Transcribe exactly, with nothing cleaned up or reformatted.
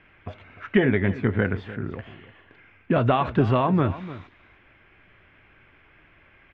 Stel eens gefälligst für. Ja, dag tezamen.